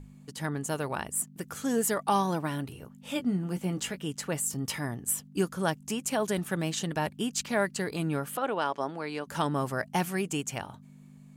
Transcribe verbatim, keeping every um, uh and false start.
determines otherwise. The clues are all around you, hidden within tricky twists and turns. You'll collect detailed information about each character in your photo album where you'll comb over every detail.